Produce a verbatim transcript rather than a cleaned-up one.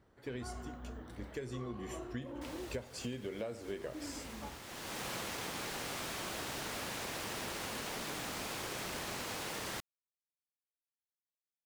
Caractéristiques des casinos du Strip, quartier de Las Vegas.